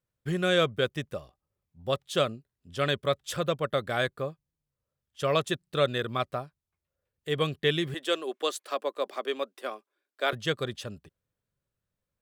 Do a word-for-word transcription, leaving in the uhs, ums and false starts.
ଅଭିନୟ ବ୍ୟତୀତ, ବଚ୍ଚନ ଜଣେ ପ୍ରଚ୍ଛଦପଟ ଗାୟକ, ଚଳଚ୍ଚିତ୍ର ନିର୍ମାତା ଏବଂ ଟେଲିଭିଜନ ଉପସ୍ଥାପକ ଭାବେ ମଧ୍ୟ କାର୍ଯ୍ୟ କରିଛନ୍ତି ।